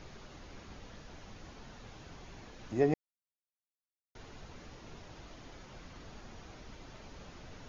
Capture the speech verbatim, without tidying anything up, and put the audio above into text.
Я не